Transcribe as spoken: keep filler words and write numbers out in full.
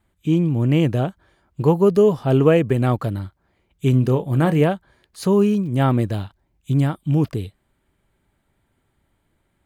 ᱤᱧ ᱢᱚᱱᱮ ᱮᱫᱟ ᱜᱚᱜᱚ ᱫᱚ ᱦᱟᱞᱩᱣᱟᱭ ᱵᱮᱱᱟᱣ ᱠᱟᱱᱟ ᱾ ᱤᱧ ᱫᱚ ᱚᱱᱟ ᱨᱮᱭᱟᱜ ᱥᱚ ᱤᱧ ᱧᱟᱢ ᱮᱫᱟ ᱤᱧᱟᱜ ᱢᱩ ᱛᱮ ᱾